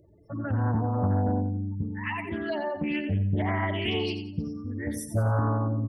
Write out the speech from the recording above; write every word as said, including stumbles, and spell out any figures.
I love you, Daddy, this song.